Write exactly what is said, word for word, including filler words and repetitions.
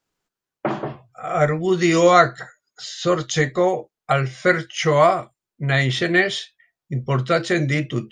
Argudioak sortzeko alfertxoa naizenez inportatzen ditut.